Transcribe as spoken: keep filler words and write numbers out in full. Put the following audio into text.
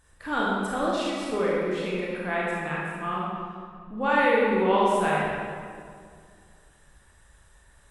Come, tell us your story, Grushenka cried to Maximov. Why are you all silent?